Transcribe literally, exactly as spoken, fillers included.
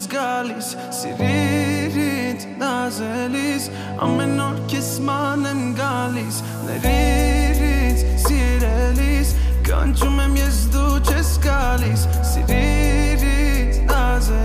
galis, siririt nazelis, amenor kismanem galis, neririt sirelis, kançumem jezdu qes galis, siririt nazelis.